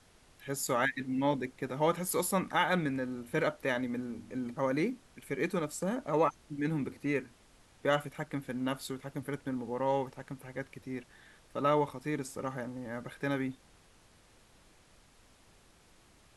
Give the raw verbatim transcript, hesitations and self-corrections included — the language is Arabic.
تحسه عاقل ناضج كده، هو تحسه اصلا اعقل من الفرقه بتاع يعني من اللي حواليه، فرقته نفسها هو احسن منهم بكتير. بيعرف يتحكم في النفس ويتحكم في رتم المباراه ويتحكم في حاجات كتير. فلا هو خطير الصراحه يعني، يا بختنا بيه.